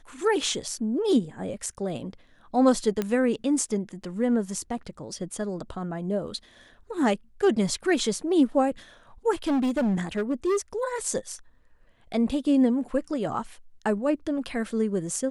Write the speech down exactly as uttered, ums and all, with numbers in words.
"Gracious me!" I exclaimed, almost at the very instant that the rim of the spectacles had settled upon my nose. "My goodness gracious me! Why, what can be the matter with these glasses?" And taking them quickly off, I wiped them carefully with a silk